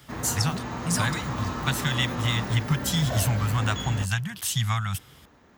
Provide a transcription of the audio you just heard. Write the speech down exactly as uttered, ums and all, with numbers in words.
Les autres. Les autres. Bah oui, parce que les, les, les petits, ils ont besoin d'apprendre des adultes s'ils veulent